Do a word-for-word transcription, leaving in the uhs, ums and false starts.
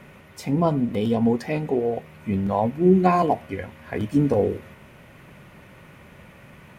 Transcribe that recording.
請問你有無聽過元朗烏鴉樂洋喺邊度